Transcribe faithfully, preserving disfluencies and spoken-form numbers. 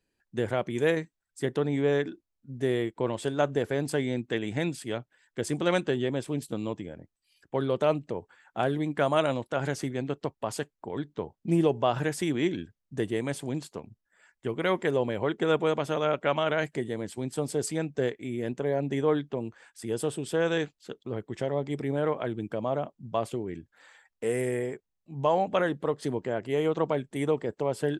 de rapidez, cierto nivel de conocer las defensas y inteligencia que simplemente Jameis Winston no tiene. Por lo tanto, Alvin Kamara no está recibiendo estos pases cortos, ni los va a recibir de Jameis Winston. Yo creo que lo mejor que le puede pasar a Kamara es que Jameis Winston se siente y entre Andy Dalton. Si eso sucede, los escucharon aquí primero, Alvin Kamara va a subir. Eh, vamos para el próximo, que aquí hay otro partido que esto va a ser